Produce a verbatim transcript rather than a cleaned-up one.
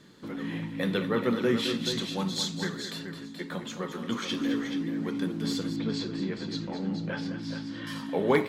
And the revelations to one spirit becomes revolutionary within the simplicity of its own essence. Awake